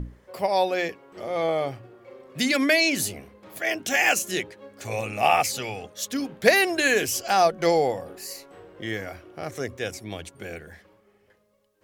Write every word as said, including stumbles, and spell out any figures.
Call it, uh, the amazing, fantastic, colossal, stupendous outdoors. Yeah, I think that's much better.